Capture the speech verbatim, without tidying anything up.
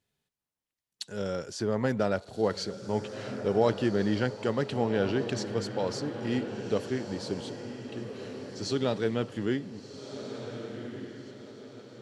Euh, c'est vraiment être dans la proaction. Donc, de voir, OK, bien, les gens, comment ils vont réagir, qu'est-ce qui va se passer et d'offrir des solutions. Okay? C'est sûr que l'entraînement privé,